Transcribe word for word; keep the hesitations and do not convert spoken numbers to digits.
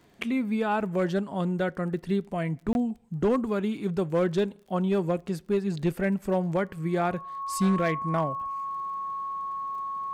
We are version on the twenty-three point two. Don't worry if the version on your workspace is different from what we are seeing right now.